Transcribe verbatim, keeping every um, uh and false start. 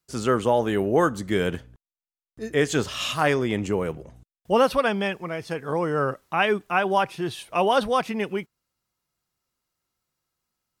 deserves all the awards good. It's just highly enjoyable. Well, that's what I meant when I said earlier. I, I watched this. I was watching it week